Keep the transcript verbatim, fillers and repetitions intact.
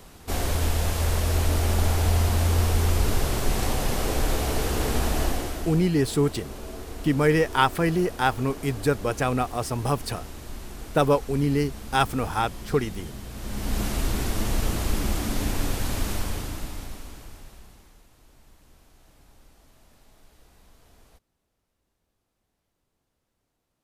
उनीले सोचिन् कि मैले आफैले आफ्नो इज्जत बचाउन असम्भव छ, तब उनीले आफ्नो हात छोडिदिइन्।